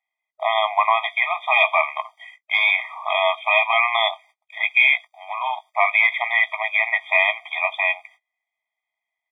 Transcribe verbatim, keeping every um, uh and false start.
මොනවද කියලා සොයා බලනවා. ඒ සොයා බලන එකේ මුළු පරිශ්‍රණයටම කියන්නේ සෑම් කියලා සෑම්